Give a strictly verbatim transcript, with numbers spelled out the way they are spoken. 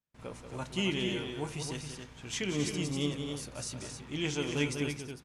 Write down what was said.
в квартире, в офисе, решили внести изменения о себе. Или же зарегистрировать